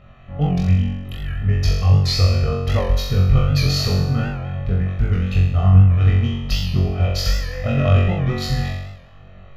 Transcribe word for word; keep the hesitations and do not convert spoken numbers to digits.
One week, mit Outsider drops their Purchase Soulman, der mit Bürchten Namen Remedios heißt. Ein Album, das nicht